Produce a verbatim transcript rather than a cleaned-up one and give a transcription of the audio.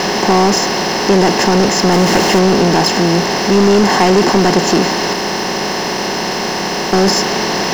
Thus, electronics manufacturing industry remain highly competitive. First,